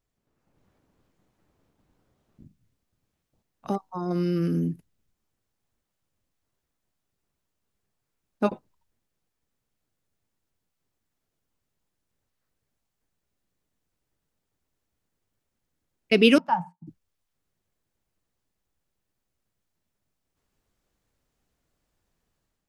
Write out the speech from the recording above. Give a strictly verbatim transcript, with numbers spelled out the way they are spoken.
Um, no, ¿de virutas?